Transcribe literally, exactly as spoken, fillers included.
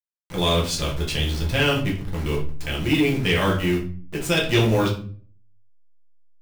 a lot of stuff that changes in town. People come to a town meeting, they argue. It's that Gilmore's